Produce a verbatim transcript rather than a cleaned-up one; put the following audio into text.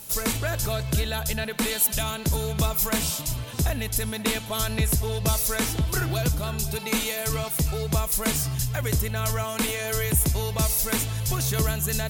Fresh record killer in the place done uber fresh. Anything me dey on is uber fresh. Welcome to the year of uber fresh. Everything around here is uber fresh. Push your hands in the